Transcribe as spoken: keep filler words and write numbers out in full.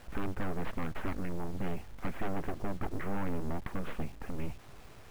Don't go this night, certainly will be. I feel that it will but draw you more closely to me.